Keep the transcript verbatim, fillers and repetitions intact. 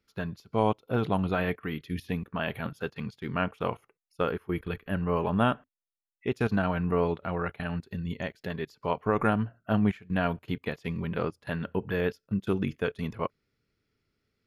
extended support as long as I agree to sync my account settings to Microsoft. So if we click enroll on that, it has now enrolled our account in the extended support program, and we should now keep getting Windows ten updates until the thirteenth of October.